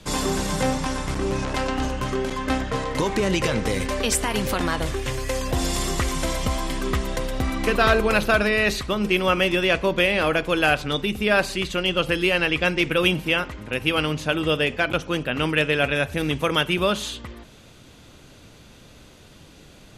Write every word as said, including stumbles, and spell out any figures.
COPE Alicante. Estar informado. ¿Qué tal? Buenas tardes. Continúa Mediodía COPE, ahora con las noticias y sonidos del día en Alicante y provincia. Reciban un saludo de Carlos Cuenca en nombre de la redacción de informativos.